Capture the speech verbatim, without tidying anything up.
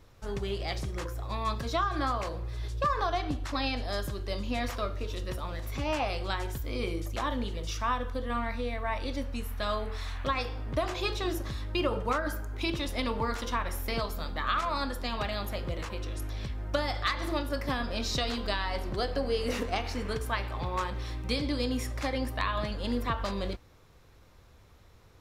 the wig actually looks on, because y'all know y'all know they be playing us with them hair store pictures that's on the tag. Like, sis, y'all didn't even try to put it on her hair, right? It just be so, like, them pictures be the worst pictures in the world to try to sell something. I don't understand why they don't take better pictures. But I just wanted to come and show you guys what the wig actually looks like on. Didn't do any cutting, styling, any type of manipulation.